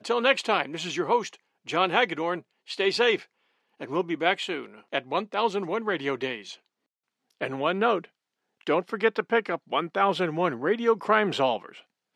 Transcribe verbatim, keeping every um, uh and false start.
Until next time, this is your host, John Hagedorn. Stay safe, and we'll be back soon at one thousand one Radio Days. And one note, don't forget to pick up one thousand one Radio Crime Solvers.